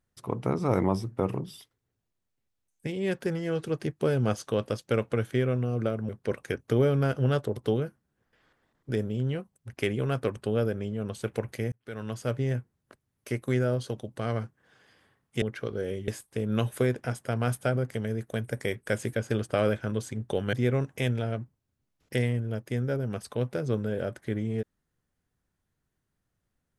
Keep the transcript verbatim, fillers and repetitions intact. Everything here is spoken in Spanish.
mascotas, además de perros. Sí, he tenido otro tipo de mascotas, pero prefiero no hablarme porque tuve una, una tortuga de niño. Quería una tortuga de niño, no sé por qué, pero no sabía qué cuidados ocupaba y mucho de ello. Este, no fue hasta más tarde que me di cuenta que casi casi lo estaba dejando sin comer. Dieron en la, en la tienda de mascotas donde adquirí